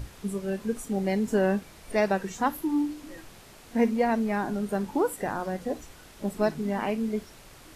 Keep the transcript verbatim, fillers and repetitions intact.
unsere Glücksmomente selber geschaffen, weil wir haben ja an unserem Kurs gearbeitet. Das wollten wir eigentlich